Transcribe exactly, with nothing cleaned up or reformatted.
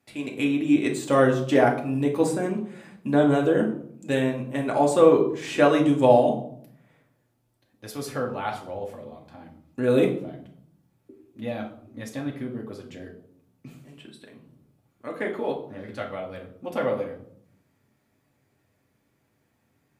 nineteen eighty. It stars Jack Nicholson, none other than, and also Shelley Duvall. This was her last role for a long time. Really? In fact. Yeah. Yeah, Stanley Kubrick was a jerk. Interesting. Okay, cool. Yeah, we can talk about it later. We'll talk about it later.